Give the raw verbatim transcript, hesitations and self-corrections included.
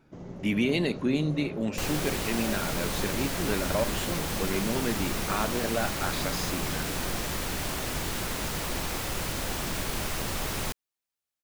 Diviene quindi un supercriminale al servizio della Roxxon con il nome di Ava la Assassina.